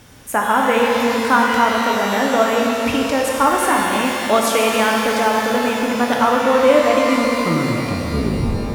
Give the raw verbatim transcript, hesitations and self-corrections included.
සහ කාන්තාවක වන ලොරෙන් පීටර්ස් පවසන්නේ ඕස්ට්‍රේලියානු ප්‍රජාව තුළ මේ පිළිබඳ අවබෝධය වැඩි දියුණු